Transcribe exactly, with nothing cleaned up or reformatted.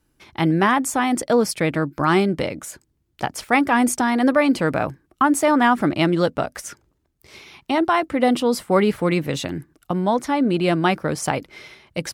and mad science illustrator Brian Biggs. That's Frank Einstein and the Brain Turbo, on sale now from Amulet Books. And by Prudential's forty forty Vision, a multimedia microsite